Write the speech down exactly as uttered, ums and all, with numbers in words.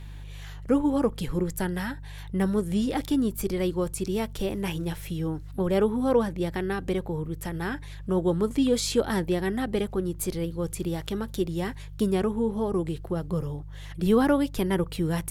Rũhuho rũkĩhurutana na Muthii akĩnyitirĩra igoti rĩake na hinya biũ. Ũrĩa rũhuho rwathiaga na mbere kũhurutana, noguo Muthii ũcio athiaga na mbere kũnyitĩrĩra igoti rĩake makĩria nginya rũhuho rũgĩkua ngoro. Riũa rũgĩkena rũkiuga